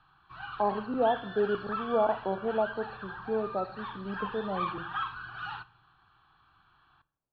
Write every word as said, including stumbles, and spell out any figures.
Argiak bere burua horrelako presioetatik libre nahi du.